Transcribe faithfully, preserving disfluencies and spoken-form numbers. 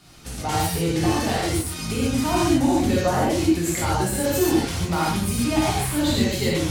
Was eleganter ist, in vollem Mondgewalt gibt es gratis dazu. Machen Sie Ihr Extraschnittchen.